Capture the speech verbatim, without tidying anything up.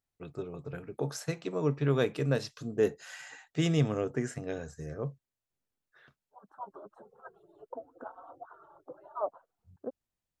들어오더라고요. 꼭 세 끼 먹을 필요가 있겠나 싶은데 비님은 어떻게 생각하세요? 어 저도 충분히 공감하고요.